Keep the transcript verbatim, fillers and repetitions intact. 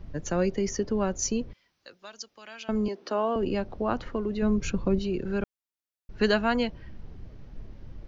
całej tej sytuacji, bardzo poraża mnie to, jak łatwo ludziom przychodzi wydawanie